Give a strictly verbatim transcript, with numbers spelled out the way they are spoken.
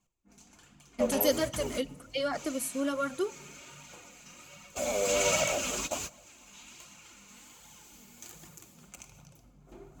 انت تقدر فالموضوع تنقله في اي وقت بسهولة برضو. آه،